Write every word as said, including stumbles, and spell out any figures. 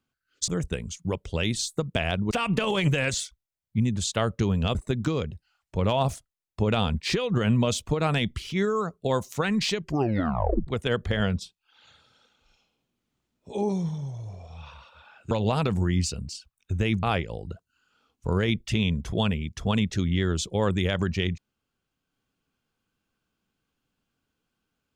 So there are things. Replace the bad. With, Stop doing this. You need to start doing up the good. Put off, put on. Children must put on a peer or friendship rule with their parents. Oh, there are a lot of reasons they've child for eighteen, twenty, twenty-two years, or the average age